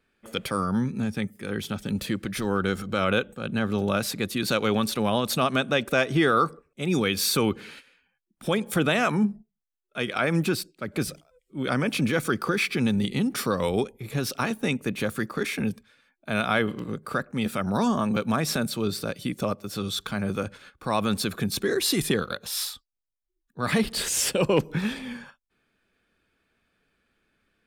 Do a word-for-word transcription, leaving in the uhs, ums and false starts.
the term. I think there's nothing too pejorative about it, but nevertheless, it gets used that way once in a while. It's not meant like that here. Anyways, so point for them. I, I'm just like, because I mentioned Jeffrey Christian in the intro, because I think that Jeffrey Christian, and I correct me if I'm wrong, but my sense was that he thought this was kind of the province of conspiracy theorists, right? So